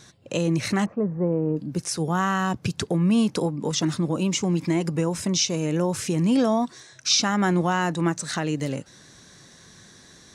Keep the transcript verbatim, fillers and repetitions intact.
נכנס לזה בצורה פתאומית, או, או שאנחנו רואים שהוא מתנהג באופן שלא אופייני לו, שם הנורה האדומה צריכה להידלק.